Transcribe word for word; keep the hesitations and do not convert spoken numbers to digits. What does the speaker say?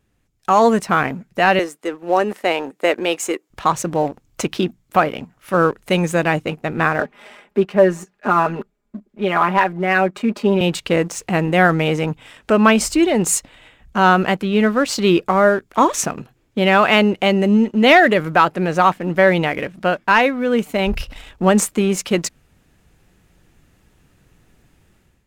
All the time. That is the one thing that makes it possible to keep fighting for things that I think that matter. Because, um, you know, I have now two teenage kids, and they're amazing. But my students um, at the university are awesome, you know, and, and the n- narrative about them is often very negative. But I really think once these kids